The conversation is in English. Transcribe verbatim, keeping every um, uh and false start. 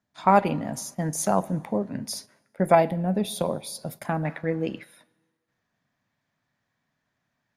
Haughtiness and self-importance provide another source of comic relief.